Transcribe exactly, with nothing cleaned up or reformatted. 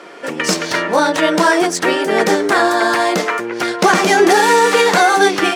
Wondering why it's greener than mine. Why you're looking over here.